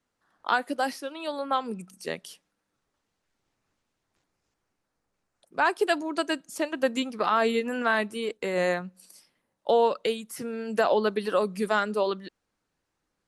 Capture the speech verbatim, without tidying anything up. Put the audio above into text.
Arkadaşlarının yolundan mı gidecek? Belki de burada da senin de dediğin gibi ailenin verdiği e, o eğitimde olabilir, o güvende olabilir.